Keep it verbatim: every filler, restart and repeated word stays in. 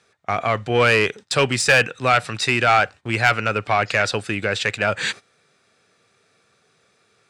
Uh, our boy Toby said live from T Dot. We have another podcast. Hopefully you guys check it out.